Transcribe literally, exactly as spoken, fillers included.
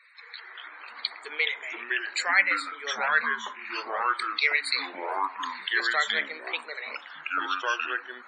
The Minutemen. The Minutemen. Try this and you'll Try like this it. And you'll like it. Guaranteed. Guaranteed. You'll start drinking pink lemonade. You'll start drinking